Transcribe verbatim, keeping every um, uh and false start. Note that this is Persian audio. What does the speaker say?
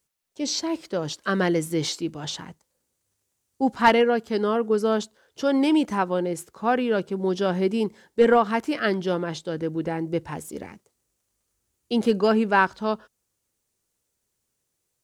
که شک داشت عمل زشتی باشد. او پره را کنار گذاشت چون نمی توانست کاری را که مجاهدین به راحتی انجامش داده بودند بپذیرد. اینکه گاهی وقتها